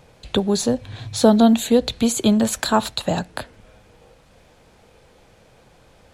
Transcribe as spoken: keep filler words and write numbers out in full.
Dose, sondern führt bis in das Kraftwerk.